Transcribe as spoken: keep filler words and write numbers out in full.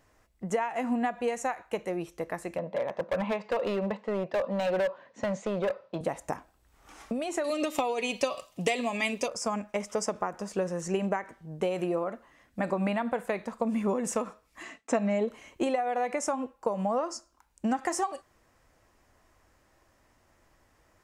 ya es una pieza que te viste casi que entera. Te pones esto y un vestidito negro sencillo y ya está. Mi segundo favorito del momento son estos zapatos, los Slingback de Dior. Me combinan perfectos con mi bolso Chanel y la verdad que son cómodos. No es que son